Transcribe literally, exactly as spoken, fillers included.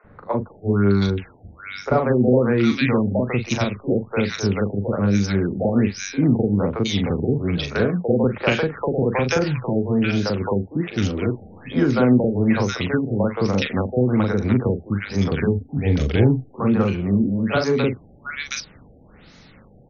od prawej, lewej idąc wartości hardcore przed zakres analizy danych z improwizator. Dzień dobry. Dzień dobry. Robert Kwiatek, fotoreporter, koło Dziennikarza Polskich. Dzień dobry. I jest z nami także Michał Skoczyk, redaktor naczelny magazynu Polskich. Dzień dobry. Dzień dobry. Moi drodzy, prawie bez